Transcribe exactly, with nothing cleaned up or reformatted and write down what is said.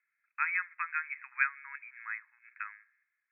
Ayam Panggang is well known in my hometown.